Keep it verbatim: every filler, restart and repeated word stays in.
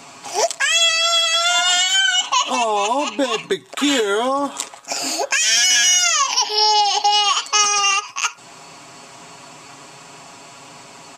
Oh, baby girl.